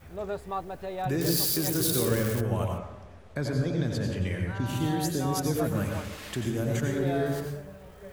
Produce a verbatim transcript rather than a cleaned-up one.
This is the story of the one. As a maintenance engineer, he hears things differently. To the untrained ear,